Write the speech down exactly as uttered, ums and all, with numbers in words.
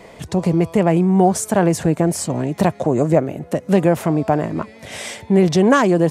che metteva in mostra le sue canzoni, tra cui ovviamente The Girl from Ipanema. Nel gennaio del